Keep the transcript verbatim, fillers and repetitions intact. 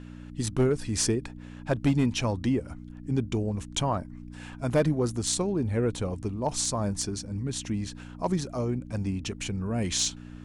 His birth, he said, had been in Chaldea, in the dawn of time, and that he was the sole inheritor of the lost sciences and mysteries of his own and the Egyptian race.